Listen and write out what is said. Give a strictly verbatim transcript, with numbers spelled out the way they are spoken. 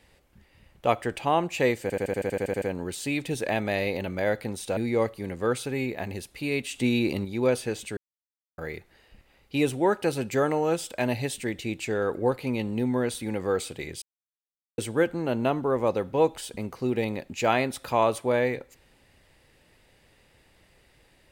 Doctor Tom Chafin received his M A in American Studies at New York University and his P H D in U S History. He has worked as a journalist and a history teacher, working in numerous universities. He has written a number of other books, including Giant's Causeway,